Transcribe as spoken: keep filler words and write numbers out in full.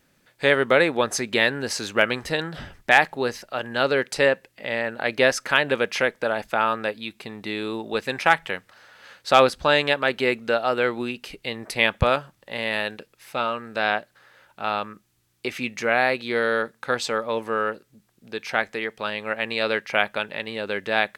Hey everybody, once again, this is Remington, back with another tip and I guess kind of a trick that I found that you can do with Intractor. So I was playing at my gig the other week in Tampa and found that um, if you drag your cursor over the track that you're playing or any other track on any other deck,